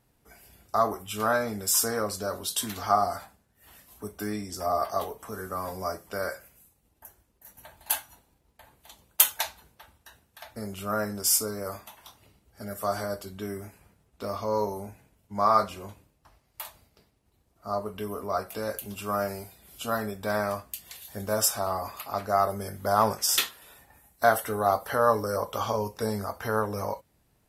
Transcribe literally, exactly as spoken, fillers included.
I would drain the cells that was too high. With these, I, I would put it on like that and drain the cell. And if I had to do the whole module, I would do it like that and drain, drain it down. And that's how I got them in balance. After I paralleled the whole thing, I paralleled